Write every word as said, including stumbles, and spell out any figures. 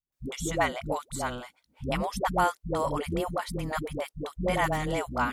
syvälle otsalle, ja musta palttoo oli tiukasti napitettu terävään leukaan